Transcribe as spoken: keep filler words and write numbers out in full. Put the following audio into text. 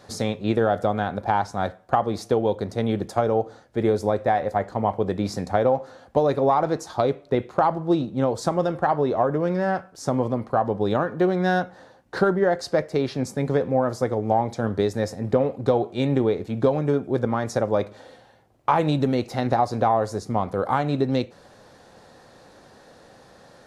Saint either. I've done that in the past, and I probably still will continue to title videos like that if I come up with a decent title. But like a lot of it's hype. They probably, you know, some of them probably are doing that. Some of them probably aren't doing that. Curb your expectations. Think of it more as like a long-term business, and don't go into it. If you go into it with the mindset of like, I need to make ten thousand dollars this month, or I need to make